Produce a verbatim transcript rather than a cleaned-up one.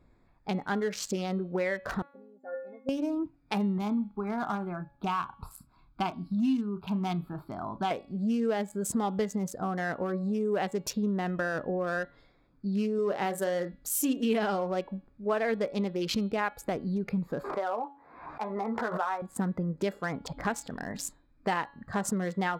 and understand where companies are innovating, and then where are their gaps that you can then fulfill, that you as the small business owner, or you as a team member, or you as a C E O, like what are the innovation gaps that you can fulfill, and then provide something different to customers that customers now